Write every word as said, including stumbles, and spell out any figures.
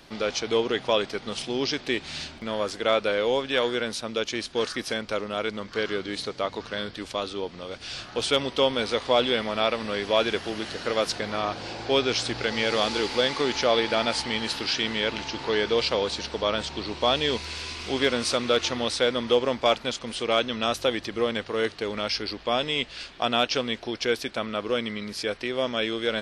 da će dobro i kvalitetno služiti. Nova zgrada je ovdje, a uvjeren sam da će i sportski centar u narednom periodu isto tako krenuti u fazu obnove. O svemu tome zahvaljujemo naravno i Vladi Republike Hrvatske na podršci premijeru Andreju Plenkoviću, ali i danas ministru Šimi Erliću koji je došao u Osječko-baranjsku županiju. Uvjeren sam da ćemo sa jednom dobrom partnerskom suradnjom nastaviti brojne projekte u našoj županiji, a načelniku čestitam na brojnim inicijativama i uvjeren